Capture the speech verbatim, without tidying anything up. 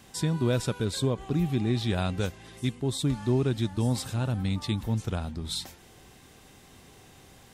sendo essa pessoa privilegiada e possuidora de dons raramente encontrados.